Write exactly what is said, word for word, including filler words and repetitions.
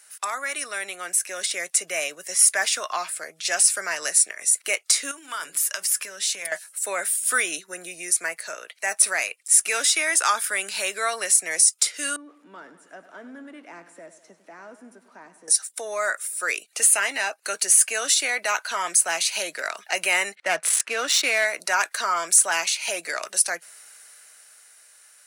Already learning on Skillshare today with a special offer just for my listeners. Get two months of Skillshare for free when you use my code. That's right. Skillshare is offering Hey Girl listeners two months of unlimited access to thousands of classes for free. To sign up, go to Skillshare.com slash Hey Girl. Again, that's Skillshare.com slash Hey Girl to start.